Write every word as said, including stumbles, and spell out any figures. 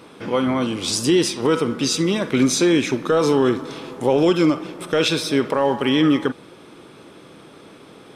Владимир Владимирович, здесь, в этом письме, Клинцевич указывает Володина в качестве правопреемника.